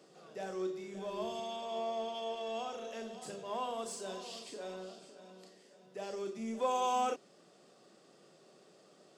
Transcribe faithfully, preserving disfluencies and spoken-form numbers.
در و دیوار التماسش کرد، در و دیوار